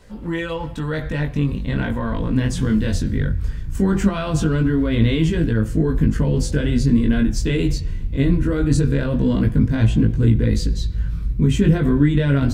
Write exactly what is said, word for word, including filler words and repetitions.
real direct-acting antiviral, and that's remdesivir. Four trials are underway in Asia. There are four controlled studies in the United States, and drug is available on a compassionate plea basis. We should have a readout on